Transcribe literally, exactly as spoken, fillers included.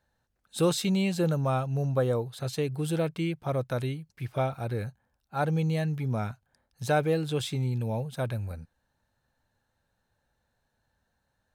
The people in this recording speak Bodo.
जोशीनि जोनोमा मुंबाईआव सासे गुजराती भारतारि बिफा आरो आर्मेनियान बिमा ज़ाबेल ज'शीनि न'आव जादोंमोन।